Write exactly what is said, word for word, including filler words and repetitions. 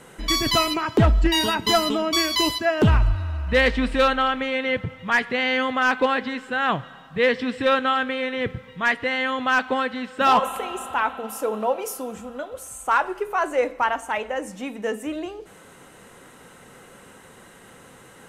Se só Matheus tira seu nome do celular. Deixa o seu nome limpo, mas tem uma condição. Deixa o seu nome limpo, mas tem uma condição. Você está com seu nome sujo, não sabe o que fazer para sair das dívidas e limpar.